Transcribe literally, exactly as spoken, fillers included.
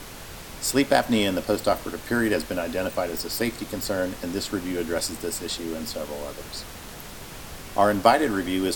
Sleep apnea in the postoperative period has been identified as a safety concern, and this review addresses this issue and several others. Our invited review is